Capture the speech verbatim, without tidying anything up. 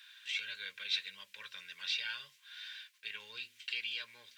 que me parece que no aportan demasiado, pero hoy queríamos